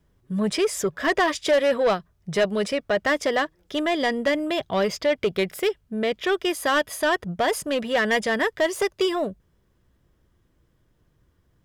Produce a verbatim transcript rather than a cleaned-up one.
मुझे सुखद आश्चर्य हुआ जब मुझे पता चला कि मैं लंदन में ऑयस्टर टिकट से मेट्रो के साथ साथ बस में भी आना जाना कर सकती हूँ।